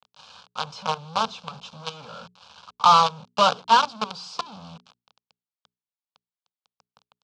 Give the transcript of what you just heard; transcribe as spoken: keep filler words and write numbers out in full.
until much, much later. Um, but as we'll see,